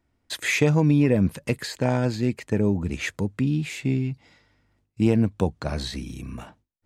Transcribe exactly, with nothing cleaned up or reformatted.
s všeho mírem v extázi, kterou když popíši, jen pokazím.